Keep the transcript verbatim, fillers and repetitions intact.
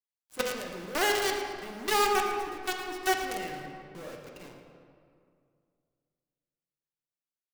Say the word, and nobody can touch him, roared the king.